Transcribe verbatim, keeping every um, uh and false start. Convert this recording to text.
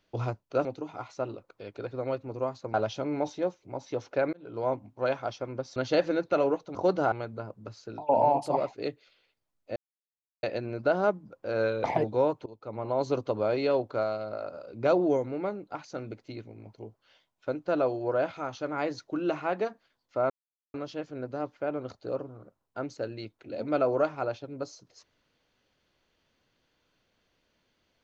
وهتروح مطروح احسن لك، كده كده ميه مطروح احسن علشان مصيف مصيف كامل اللي هو رايح عشان بس. انا شايف ان انت لو رحت خدها من دهب، بس اه اه النقطه بقى صح. في ايه، ان دهب آه، حلو. خروجات وكمناظر طبيعيه وكجو عموما احسن بكتير من مطروح. فانت لو رايحه عشان عايز كل حاجه، فانا شايف ان دهب فعلا اختيار امثل ليك. لا اما لو رايح علشان بس